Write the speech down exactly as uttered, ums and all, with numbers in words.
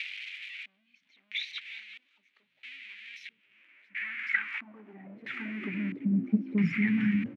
Minisitiri Mushikiwabo avuga ko ibibazo by'Abanyekongo birangizwa no guhindura imitekerereze y'abandi.